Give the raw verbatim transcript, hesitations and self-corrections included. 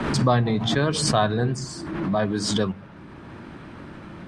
Ignorance by nature, silence by wisdom.